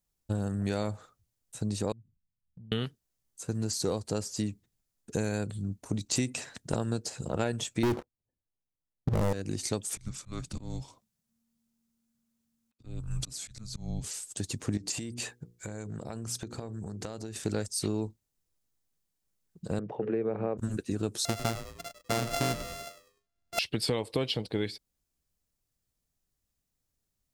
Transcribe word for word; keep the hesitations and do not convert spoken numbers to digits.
Ähm, ja, finde ich auch. Mhm. Findest du auch, dass die ähm, Politik damit reinspielt? Weil ich glaube, viele vielleicht auch, ähm, dass viele so f- durch die Politik ähm, Angst bekommen und dadurch vielleicht so ähm, Probleme haben mit ihrer Psyche. Speziell auf Deutschland gerichtet.